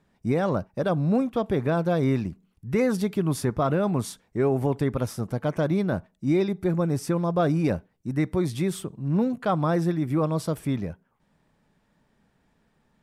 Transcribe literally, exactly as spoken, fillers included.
e ela era muito apegada a ele. Desde que nos separamos, eu voltei para Santa Catarina e ele permaneceu na Bahia, e depois disso, nunca mais ele viu a nossa filha.